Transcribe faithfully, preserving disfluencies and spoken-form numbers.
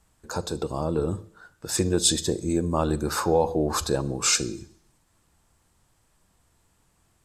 Kathedrale befindet sich der ehemalige Vorhof der Moschee.